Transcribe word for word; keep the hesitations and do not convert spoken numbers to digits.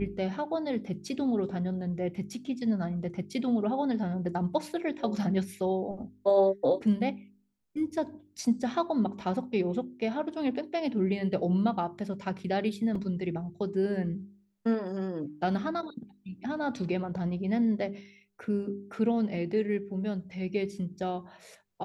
때 학원을 대치동으로 다녔는데 대치키즈는 아닌데 대치동으로 학원을 다녔는데 난 버스를 타고 다녔어. 어, 어, 근데 진짜 진짜 학원 막 다섯 개 여섯 개 하루 종일 뺑뺑이 돌리는데 엄마가 앞에서 다 기다리시는 분들이 많거든. 응, 응. 나는 하나만 다니- 하나 두 개만 다니긴 했는데 그 그런 애들을 보면 되게 진짜